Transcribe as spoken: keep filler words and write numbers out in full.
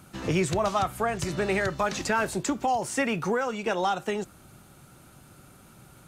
He's one of our friends. He's been here a bunch of times. From Tupelo City Grill, you got a lot of things.